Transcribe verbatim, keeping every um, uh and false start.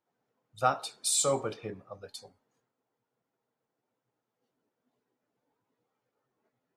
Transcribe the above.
That sobered him a little.